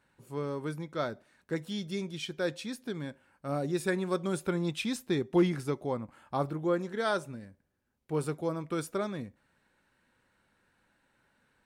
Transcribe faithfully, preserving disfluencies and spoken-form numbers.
возникает. Какие деньги считать чистыми, если они в одной стране чистые по их законам, а в другой они грязные по законам той страны?